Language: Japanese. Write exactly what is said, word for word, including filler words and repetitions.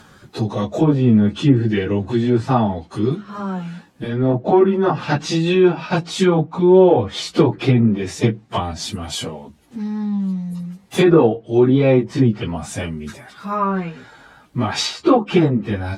そうか、個人の寄付でろくじゅうさんおく。はい。残りのはちじゅうはちおくを市と県で折半しましょう。うん。けど、折り合いついてません、みたいな。はい。まあ、市と県ってな